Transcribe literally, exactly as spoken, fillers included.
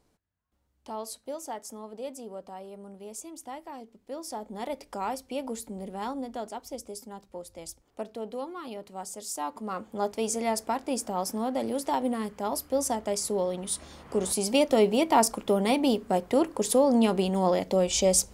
Talsu pilsētas novada iedzīvotājiem un viesiem staigājot pa pilsētu nereti kājas piegurst un ir vēlme nedaudz apsēsties un atpūsties. Par to domājot vasaras sākumā, Latvijas zaļās partijas Talsu nodaļa uzdāvināja Talsu pilsētai soliņus, kurus izvietoja vietās, kur to nebija, vai tur, kur soliņi jau bija nolietojušies.